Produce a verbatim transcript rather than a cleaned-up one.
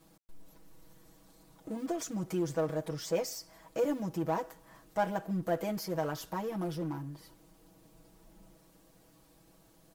Un dels motius del retrocés era motivat per la competència de l'espai amb els humans.